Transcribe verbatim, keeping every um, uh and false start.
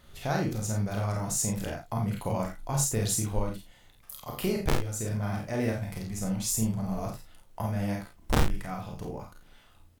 Feljut az ember arra a szintre, amikor azt érzi, hogy a képei azért már elérnek egy bizonyos színvonalat, amelyek publikálhatóak.